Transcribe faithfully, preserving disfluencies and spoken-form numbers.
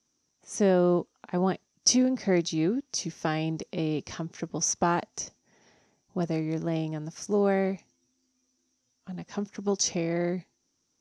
So I want to encourage you to find a comfortable spot, whether you're laying on the floor, on a comfortable chair,